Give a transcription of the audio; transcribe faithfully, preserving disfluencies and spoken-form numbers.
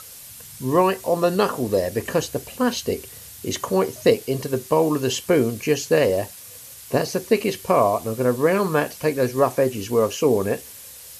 right on the knuckle there, because the plastic is quite thick into the bowl of the spoon just there. That's the thickest part, and I'm going to round that to take those rough edges where I've sawn it.